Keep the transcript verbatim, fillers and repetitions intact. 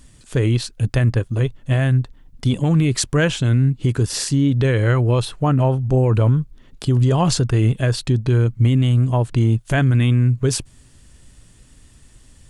face attentively, and the only expression he could see there was one of boredom, curiosity as to the meaning of the feminine whisper.